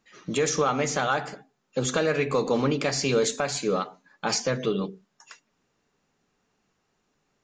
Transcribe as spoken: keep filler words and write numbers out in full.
Josu Amezagak Euskal Herriko komunikazio espazioa aztertu du.